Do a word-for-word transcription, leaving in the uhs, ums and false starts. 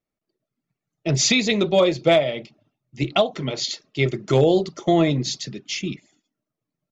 And seizing the boy's bag, the alchemist gave the gold coins to the chief.